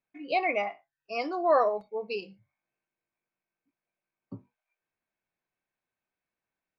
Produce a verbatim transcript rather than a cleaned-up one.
the internet and the world will be.